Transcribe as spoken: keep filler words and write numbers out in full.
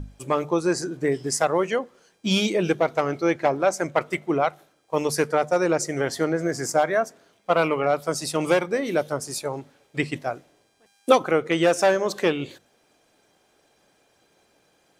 los bancos de, de desarrollo y el departamento de Caldas en particular, cuando se trata de las inversiones necesarias para lograr la transición verde y la transición digital. No, creo que ya sabemos que el,